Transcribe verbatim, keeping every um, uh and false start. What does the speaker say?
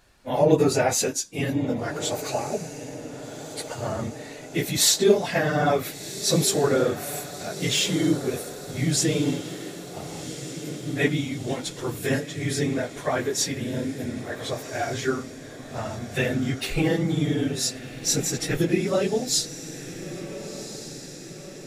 all of those assets in the Microsoft Cloud. Um, if you still have some sort of uh, issue with using, um, maybe you want to prevent using that private C D N in Microsoft Azure, um, then you can use sensitivity labels.